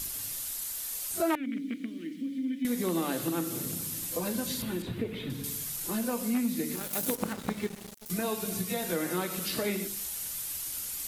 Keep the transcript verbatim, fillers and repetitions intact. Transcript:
Science, what do you want to do with your life? And I'm, well, I love science fiction. I love music. I, I thought perhaps we could meld them together and I could train